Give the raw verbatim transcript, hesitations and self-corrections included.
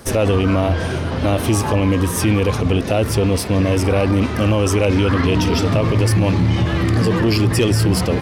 radovima na fizikalnoj medicini, rehabilitaciji, odnosno na izgradnji na nove zgrade jednog lječilišta, tako da smo zaokružili cijeli sustav.